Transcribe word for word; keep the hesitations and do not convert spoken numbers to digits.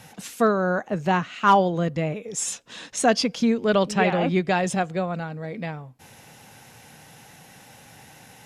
for the holidays. Such a cute little title yes. you guys have going on right now.